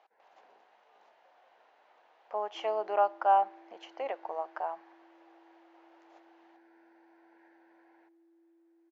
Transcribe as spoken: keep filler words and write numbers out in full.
Получила дурака и четыре кулака.